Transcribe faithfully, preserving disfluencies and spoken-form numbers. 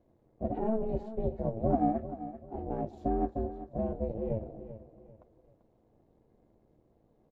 But only speak a word, and my servant will be healed.